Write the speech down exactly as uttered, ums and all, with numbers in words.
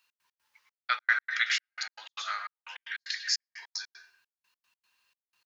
Other depictions also have non-realistic symbols in them.